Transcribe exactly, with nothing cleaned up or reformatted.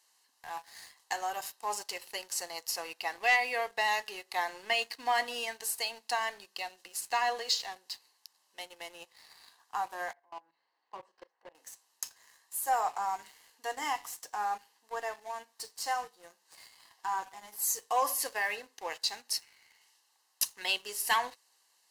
uh, a lot of positive things in it. So you can wear your bag, you can make money at the same time, you can be stylish, and many many other um, positive things. So um, the next uh, what I want to tell you, uh, and it's also very important, maybe some